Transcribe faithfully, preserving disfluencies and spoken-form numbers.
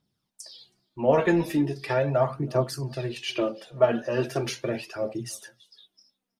Morgen findet kein Nachmittagsunterricht statt, weil Elternsprechtag ist.